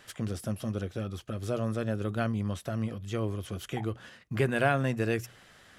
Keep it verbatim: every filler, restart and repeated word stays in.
zastępcą dyrektora do spraw zarządzania drogami i mostami oddziału wrocławskiego Generalnej Dyrekcji